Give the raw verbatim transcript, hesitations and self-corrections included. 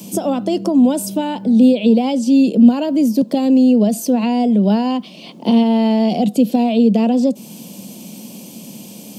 سأعطيكم وصفة لعلاج مرض الزكام والسعال وارتفاع درجة